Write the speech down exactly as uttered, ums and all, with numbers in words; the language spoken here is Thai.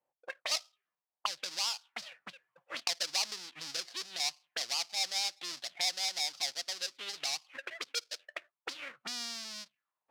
เอาเป็นว่าเอาเป็นว่ามึงมึงได้ขึ้นเนาะแต่ว่าพ่อแม่กูกับพ่อแม่น้องเขาก็ต้องได้พูดเนาะอืม